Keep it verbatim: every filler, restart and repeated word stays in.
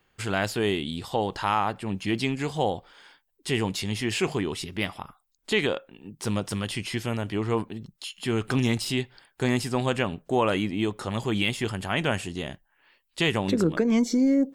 十来岁以后他这种绝经之后，这种情绪是会有些变化。这个怎么怎么去区分呢？比如说就是更年期更年期综合症过了有可能会延续很长一段时间，这种这个更年期